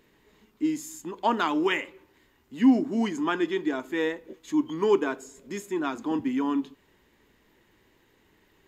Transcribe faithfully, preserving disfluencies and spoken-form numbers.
is unaware, you who is managing the affair should know that this thing has gone beyond